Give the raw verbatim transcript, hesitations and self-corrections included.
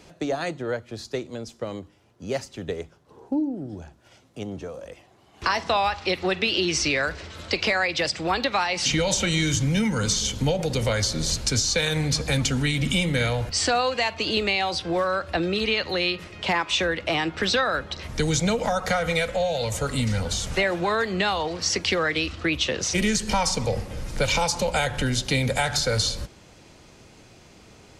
F B I director's statements from yesterday. Whoo, enjoy. I thought it would be easier to carry just one device. She also used numerous mobile devices to send and to read email, so that the emails were immediately captured and preserved. There was no archiving at all of her emails. There were no security breaches. It is possible that hostile actors gained access.